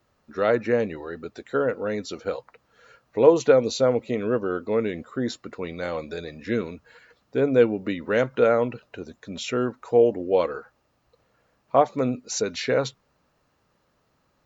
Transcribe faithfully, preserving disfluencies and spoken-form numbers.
dry January, but the current rains have helped. Flows down the San Joaquin River are going to increase between now and then in June. Then they will be ramped down to the conserve cold water. Hoffman said Shasta